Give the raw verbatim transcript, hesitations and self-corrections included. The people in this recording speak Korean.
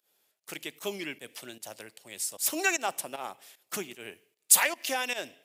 그렇게 긍휼을 베푸는 자들을 통해서 성령이 나타나 그 일을 자유케 하는